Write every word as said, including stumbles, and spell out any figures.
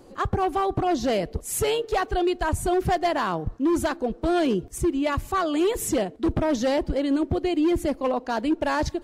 Aprovar o projeto sem que a tramitação federal nos acompanhe seria a falência do projeto, ele não poderia ser colocado em prática